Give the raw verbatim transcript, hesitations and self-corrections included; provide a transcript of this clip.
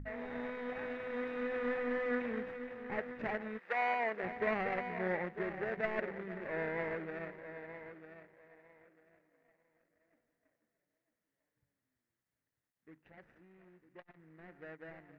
از چندان تو هم معجزه برمی آید. به کسی دم نزدم